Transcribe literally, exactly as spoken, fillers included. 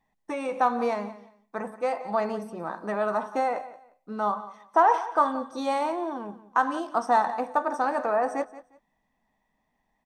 Sí, también. Pero es que buenísima. De verdad es que no. ¿Sabes con quién? A mí, o sea, esta persona que te voy a decir